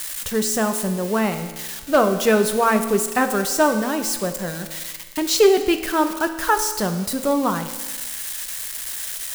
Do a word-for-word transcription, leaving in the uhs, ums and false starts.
herself in the way, though Joe's wife was ever so nice with her, and she had become accustomed to the life.